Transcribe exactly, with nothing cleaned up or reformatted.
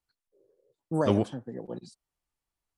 Right. The, I'm trying to figure out what he's.